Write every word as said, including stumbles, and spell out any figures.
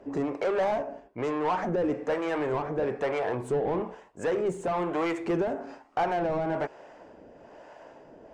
تنقلها من واحدة للتانية من واحدة للتانية and so on، زي الساوند ويف كده. انا لو انا